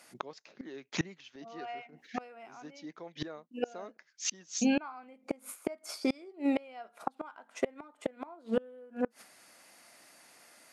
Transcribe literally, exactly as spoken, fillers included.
Une grosse cli clique, je vais dire. Ouais, ouais, ouais, Vous on étiez combien? était, heu, cinq, six? non, on était sept filles, mais heu, franchement, actuellement actuellement, je ne